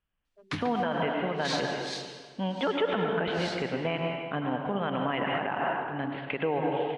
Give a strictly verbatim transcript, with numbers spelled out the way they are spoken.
そうなんです、そうなんです。うん、ちょちょっと昔ですけどね、あのコロナの前だからなんですけど、